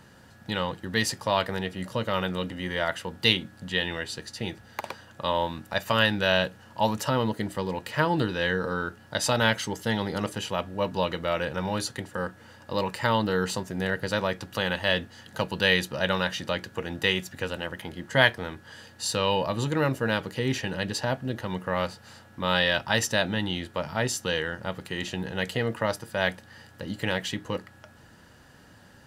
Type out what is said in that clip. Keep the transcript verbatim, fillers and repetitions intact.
you know, your basic clock, and then if you click on it, it'll give you the actual date, January sixteenth. Um, I find that all the time I'm looking for a little calendar there, or I saw an actual thing on the Unofficial App weblog about it, and I'm always looking for a little calendar or something there, because I like to plan ahead a couple days, but I don't actually like to put in dates because I never can keep track of them. So I was looking around for an application. I just happened to come across my uh, iStat Menus by iSlayer application, and I came across the fact that you can actually put